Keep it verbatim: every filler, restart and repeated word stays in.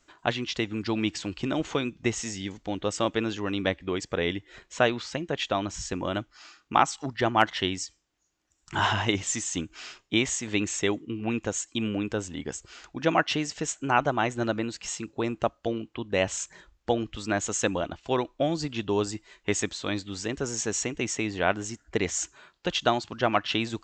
A gente teve um Joe Mixon que não foi decisivo, pontuação apenas de running back dois para ele, saiu sem touchdown nessa semana, mas o Ja'Marr Chase, ah, esse sim, esse venceu muitas e muitas ligas. O Ja'Marr Chase fez nada mais, nada menos que cinquenta ponto dez pontos nessa semana. Foram onze de doze recepções, duzentas e sessenta e seis jardas e três touchdowns por Ja'Marr Chase. O